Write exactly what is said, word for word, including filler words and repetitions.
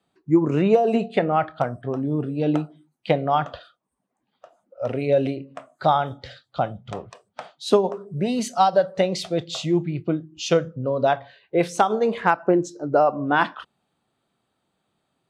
you really cannot control, you really cannot, really can't control. So these are the things which you people should know, that if something happens, the macro